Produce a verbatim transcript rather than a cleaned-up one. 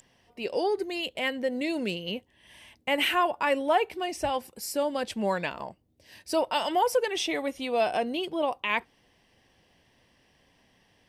the old me and the new me, and how I like myself so much more now. So I'm also going to share with you a, a neat little act